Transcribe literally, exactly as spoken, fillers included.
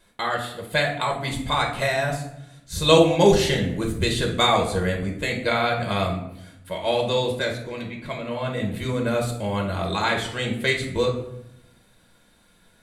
our Fat Outreach podcast, Slow Motion with Bishop Bowser. And we thank God um, for all those that's going to be coming on and viewing us on uh, live stream Facebook.